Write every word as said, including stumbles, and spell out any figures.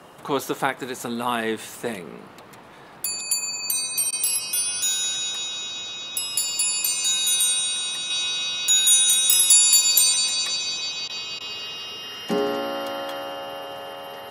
Of course, the fact that it's a live thing.